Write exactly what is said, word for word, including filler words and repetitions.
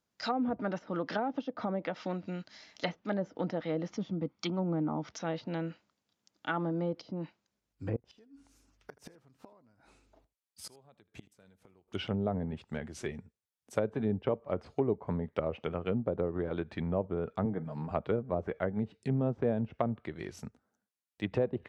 Kaum hat man das holographische Comic erfunden, lässt man es unter realistischen Bedingungen aufzeichnen. Arme Mädchen. Mädchen? Erzähl von vorne. So hatte Pete seine Verlobte schon lange nicht mehr gesehen. Seit sie den Job als Holocomic-Darstellerin bei der Reality Novel angenommen hatte, war sie eigentlich immer sehr entspannt gewesen. Die Tätigkeit